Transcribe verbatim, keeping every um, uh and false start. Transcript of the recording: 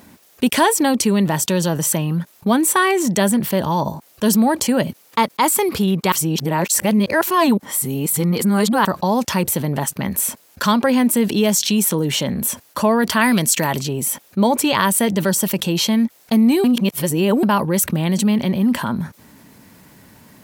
Because no two investors are the same, one size doesn't fit all. There's more to it. At S and P, for all types of investments. Comprehensive E S G solutions, core retirement strategies, multi-asset diversification, and new about risk management and income.